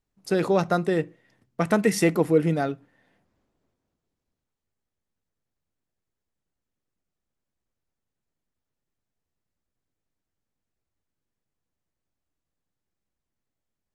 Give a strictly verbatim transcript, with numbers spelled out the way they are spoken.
Se dejó bastante, bastante seco fue el final.